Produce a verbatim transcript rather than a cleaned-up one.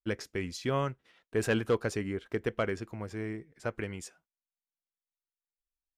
la expedición, entonces a él le toca seguir. ¿Qué te parece como ese, esa premisa?